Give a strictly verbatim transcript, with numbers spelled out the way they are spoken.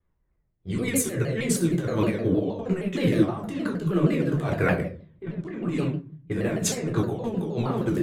யுஎஸ்ல சொல்லி தரவங்க ஓப்பன் நெட்ல எல்லாத்தையும் கத்துக்கணும்னு எதிர்பார்க்கறாங்க. எப்படி முடியும்? இதை நினைச்சா எனக்கு கோபம் கோபமா வருது.